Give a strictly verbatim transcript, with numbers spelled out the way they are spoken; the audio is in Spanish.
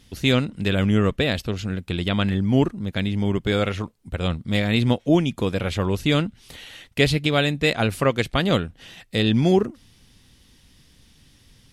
de la Unión Europea. Esto es lo que le llaman el M U R, Mecanismo Europeo de Resol- perdón, Mecanismo Único de Resolución, que es equivalente al F R O C español. El M U R